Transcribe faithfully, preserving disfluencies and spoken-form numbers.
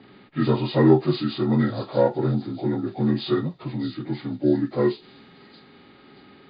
Quizás es algo que sí se maneja acá, por ejemplo, en Colombia con el SENA, que es una institución pública